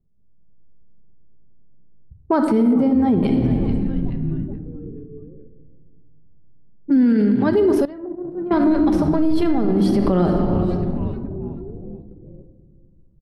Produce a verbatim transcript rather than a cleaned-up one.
まあ、全然ないね。うん。まあ、でもそれも本当にあの、あそこにじゅうまでにしてから